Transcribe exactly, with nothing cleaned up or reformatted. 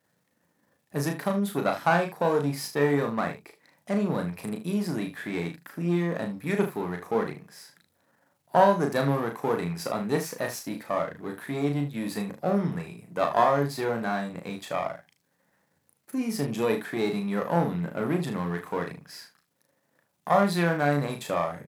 As it comes with a high-quality stereo mic, anyone can easily create clear and beautiful recordings. All the demo recordings on this S D card were created using only the R zero nine H R. Please enjoy creating your own original recordings. R zero nine H R